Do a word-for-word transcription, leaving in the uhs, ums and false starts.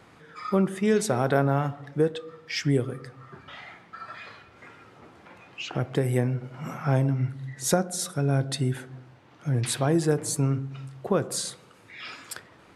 und viel Sadhana wird schwierig. Schreibt er hier in einem Satz relativ, in zwei Sätzen kurz.